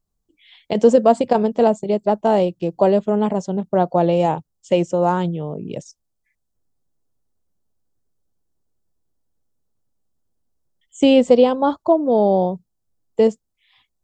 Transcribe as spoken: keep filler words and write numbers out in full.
Entonces, básicamente la serie trata de que cuáles fueron las razones por las cuales ella se hizo daño y eso. Sí, sería más como